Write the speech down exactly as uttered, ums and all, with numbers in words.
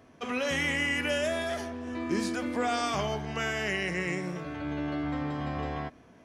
Lady is the proud man.